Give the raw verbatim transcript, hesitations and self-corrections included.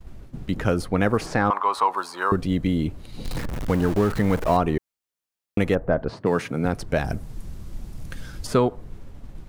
because whenever sound goes over zero D B, when you're working with audio, you're going to get that distortion, and that's bad. So